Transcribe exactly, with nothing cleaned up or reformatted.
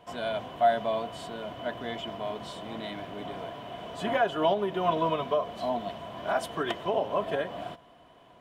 Uh, fireboats, uh, recreational boats, you name it, we do it. So you guys are only doing aluminum boats? Only. That's pretty cool, okay.